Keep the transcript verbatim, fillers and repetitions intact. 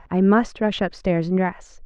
I must rush upstairs and dress.